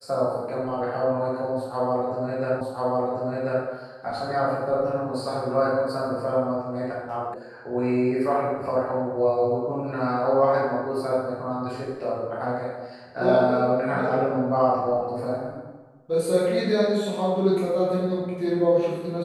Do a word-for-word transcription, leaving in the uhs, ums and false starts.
يكسرها فيتجمع بيحاول إن هو يكون صحابه على قد ما يقدر صحابه على قد ما يقدر عشان يعرف يختار منهم الصاحب اللي هو هيكون سنده فعلا وقت ما يتعب، ويفرح له بفرحه و- ويكون هو واحد موجود ساعة ما يكون عنده شدة ولا حاجة. اه آه وإن احنا نتعلم من بعض برضه، فاهم. بس اكيد يعني الصحاب دول اتلقيت منهم كتير بقى، وشفت ناس